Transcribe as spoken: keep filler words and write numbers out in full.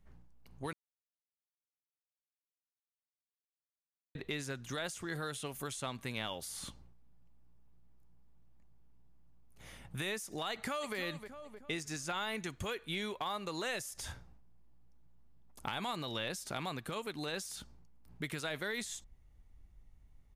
we're it is a dress rehearsal for something else. This, like COVID, COVID, COVID, is designed to put you on the list. I'm on the list. I'm on the COVID list because I very